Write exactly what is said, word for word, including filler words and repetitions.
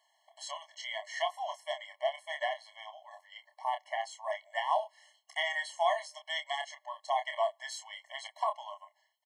episode of the G M Shuffle with Femi and Benefe. That is available wherever you get podcasts right now. And as far as the big matchup we're talking about this week, there's a couple of them.